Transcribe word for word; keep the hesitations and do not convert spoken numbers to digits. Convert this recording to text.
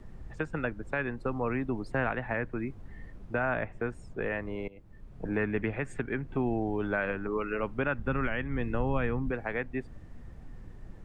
إحساس إنك بتساعد إنسان مريض وبتسهل عليه حياته دي، ده إحساس يعني اللي اللي بيحس بقيمته، اللي اللي ربنا اداله العلم إن هو يقوم بالحاجات دي